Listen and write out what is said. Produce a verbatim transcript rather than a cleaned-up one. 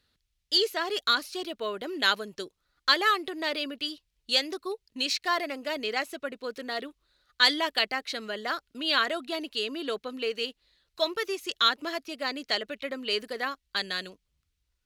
ఈసారి ఆశ్చర్యపోవడం నావంతు. అలా అంటున్నారేమిటి? ఎందుకు, నిష్కారణంగా నిరాశపడిపోతున్నారు? అల్లా కటాక్షంవల్ల మీ ఆరోగ్యానికేమీ లోపంలేదే? కొంపదీసి ఆత్మహత్యగాని తలపెట్టడం లేదుగదా? అన్నాను.